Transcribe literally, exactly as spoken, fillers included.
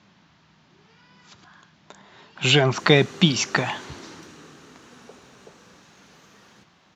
женская писька